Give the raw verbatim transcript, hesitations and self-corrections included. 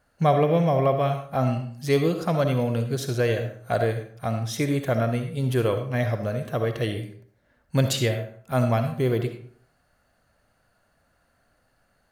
माब्लाबा माब्लाबा आं जेबो खामानि मावनो गोसो जाया आरो आं सिरि थानानै इन्जुराव नायहाबनानै थाबाय थायो। मोनथिया आं मानो बेबायदि